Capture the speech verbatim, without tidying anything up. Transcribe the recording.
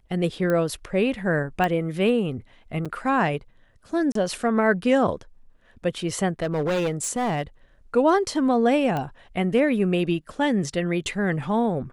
And the heroes prayed her, but in vain, and cried, "Cleanse us from our guilt." But she sent them away and said, "Go on to Malaya, and there you may be cleansed and return home."